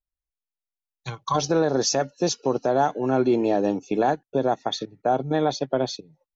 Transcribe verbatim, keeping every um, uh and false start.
El cos de les receptes portarà una línia d'enfilat per a facilitar-ne la separació.